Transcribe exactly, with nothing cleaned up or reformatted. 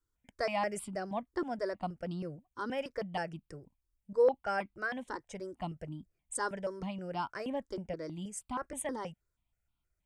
ತಯಾರಿಸಿದ ಮೊಟ್ಟಮೊದಲ ಕಂಪನಿಯು ಅಮೆರಿಕದ್ದಾಗಿತ್ತು. ಗೋ-ಕಾರ್ಟ್ ಮ್ಯಾನುಫ್ಯಾಕ್ಚರಿಂಗ್ ಕಂಪನಿ ಸಾವಿರದ ಒಂಬೈನೂರ ಐವತ್ತೆಂಟರಲ್ಲಿ ಸ್ಥಾಪಿಸಲಾಯಿತು.